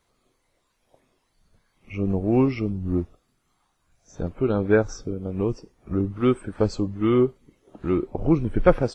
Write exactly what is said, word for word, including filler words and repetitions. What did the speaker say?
Jaune, rouge, jaune, bleu. C'est un peu l'inverse l'un de l'autre. Le bleu fait face au bleu, le rouge ne fait pas face